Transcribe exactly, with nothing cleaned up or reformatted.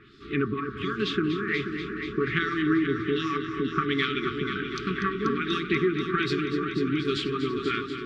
in a bipartisan way would Harry Reid have blocked from coming out of the Fed? So I'd like to hear the president working with us on those.